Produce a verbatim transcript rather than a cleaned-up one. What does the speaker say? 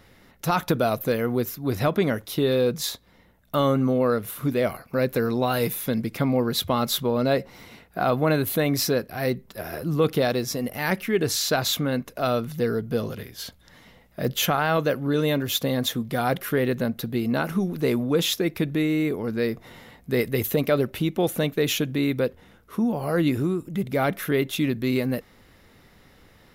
talked about there with, with helping our kids own more of who they are, right? Their life and become more responsible. And I, uh, one of the things that I uh, look at is an accurate assessment of their abilities. A child that really understands who God created them to be, not who they wish they could be or they, they, they think other people think they should be, but who are you? Who did God create you to be? And that